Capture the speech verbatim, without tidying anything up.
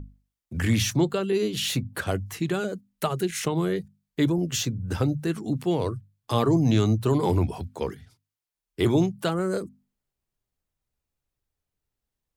গ্রীষ্মকালে শিক্ষার্থীরা তাদের সময় এবং সিদ্ধান্তের উপর আরও নিয়ন্ত্রণ অনুভব করে এবং তারা